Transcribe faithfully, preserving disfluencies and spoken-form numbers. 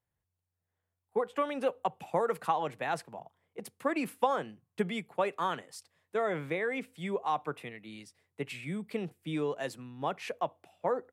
Court storming's a, a part of college basketball. It's pretty fun, to be quite honest. There are very few opportunities that you can feel as much a part